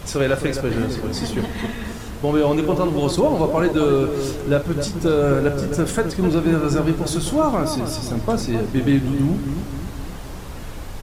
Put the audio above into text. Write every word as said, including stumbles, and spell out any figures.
C'est vrai, il a fait exprès, c'est sûr. Bon, mais on est content de vous recevoir. On va parler de la petite, euh, la petite fête que nous avez réservée pour ce soir. C'est sympa, c'est bébé et doudou.